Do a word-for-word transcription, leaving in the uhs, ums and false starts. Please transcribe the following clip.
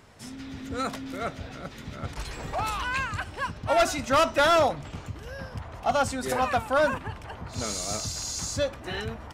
Oh, she dropped down! I thought she was yeah. coming out the front. No, no. I... Sit, dude.